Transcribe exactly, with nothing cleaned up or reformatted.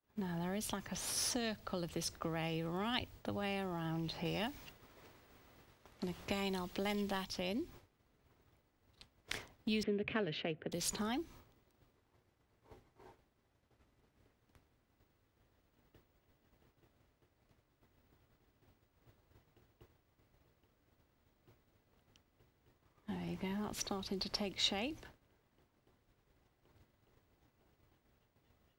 Now there is like a circle of this grey right the way around here. And again, I'll blend that in, using the colour shaper this time. There you go, that's starting to take shape.